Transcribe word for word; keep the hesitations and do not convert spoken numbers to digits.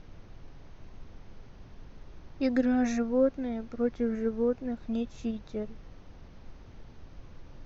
игра животные против животных не читер